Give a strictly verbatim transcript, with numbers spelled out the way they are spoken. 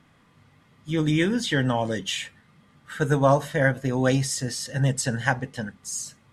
You'll use your knowledge for the welfare of the oasis and its inhabitants.